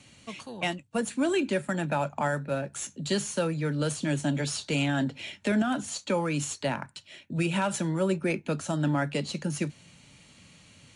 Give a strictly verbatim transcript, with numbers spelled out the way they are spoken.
Oh, cool. And what's really different about our books, just so your listeners understand, they're not story stacked. We have some really great books on the market. Chicken Soup